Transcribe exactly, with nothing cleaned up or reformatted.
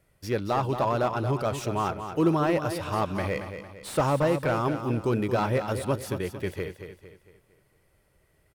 رضی اللہ تعالی عنہ کا شمار علماء اصحاب میں ہے۔ صحابہ کرام ان کو نگاہ عظمت سے دیکھتے تھے۔